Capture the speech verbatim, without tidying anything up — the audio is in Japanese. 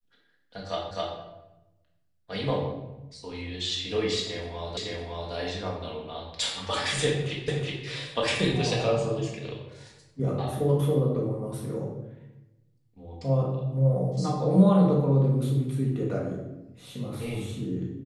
なんか、まあ、今もそういう白い視点は、視点は大事なんだろうな。ちょっと漠然って言って、漠然とした感想ですけど、いや、はい。そう、そうだと思いますよ。もう、あ、もうなんか思わぬところで結びついてたりしますうん。し、